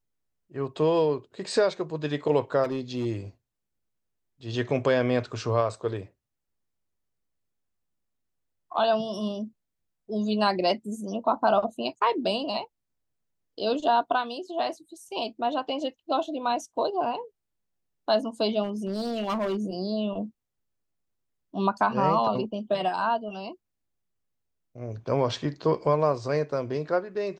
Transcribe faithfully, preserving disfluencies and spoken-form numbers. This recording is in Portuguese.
Eu tô. O que que você acha que eu poderia colocar ali de, de, de acompanhamento com o churrasco ali? Olha, um, um, um vinagretezinho com a farofinha cai bem, né? Eu já, pra mim, isso já é suficiente, mas já tem gente que gosta de mais coisa, né? Faz um feijãozinho, um arrozinho, um É, macarrão ali então. temperado, né? Então, acho que to- uma lasanha também cabe bem